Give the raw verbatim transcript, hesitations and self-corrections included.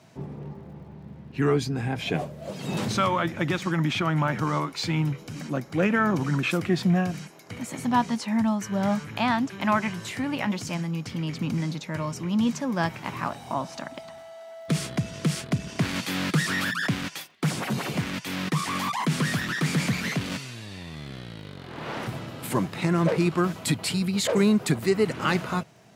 Heroes in the half shell. So I, I guess we're going to be showing my heroic scene like later, or we're going to be showcasing that? This is about the Turtles, Will. And in order to truly understand the new Teenage Mutant Ninja Turtles, we need to look at how it all started. From pen on paper, to T V screen, to vivid iPod